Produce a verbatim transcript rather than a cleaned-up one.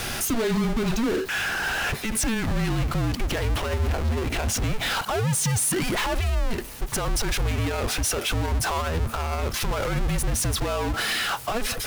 It's the way we're going to do it. It's a really good gameplay of Cassidy. I was just, having done social media for such a long time, uh, for my own business as well, I've